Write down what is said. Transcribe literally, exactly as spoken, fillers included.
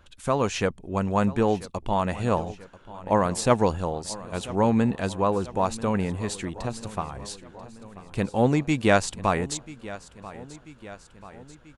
fellowship when one builds upon a hill, or on several hills, as Roman as well as Bostonian history testifies, can only be guessed by its